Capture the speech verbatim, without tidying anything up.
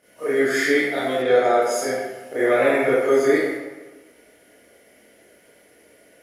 riuscì a migliorarsi, rimanendo così